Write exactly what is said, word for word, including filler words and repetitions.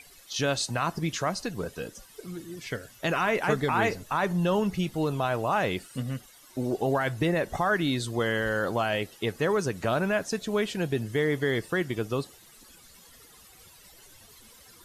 just not to be trusted with it. Sure. And I, I, I I've known people in my life mm-hmm. where I've been at parties where, like, if there was a gun in that situation, I've been very, very afraid because those